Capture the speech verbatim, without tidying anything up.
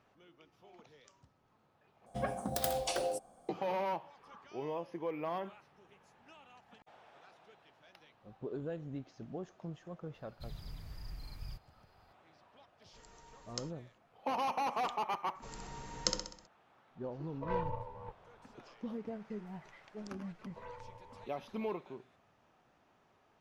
Oh, o nasıl gol lan? Bu özellikle ikisi boş konuşmak ve şarkı. Anladın mı? Ya oğlum ne? Yaşlı moruk.